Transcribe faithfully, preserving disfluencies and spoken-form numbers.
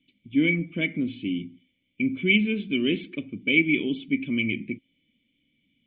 during pregnancy increases the risk of the baby also becoming addicted.